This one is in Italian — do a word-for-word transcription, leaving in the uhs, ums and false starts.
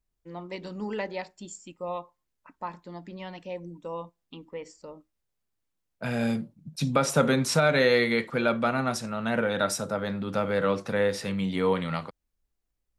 Non vedo nulla di artistico, a parte un'opinione che hai avuto in questo. Eh, ti basta pensare che quella banana, se non erro, era stata venduta per oltre sei milioni, una cosa.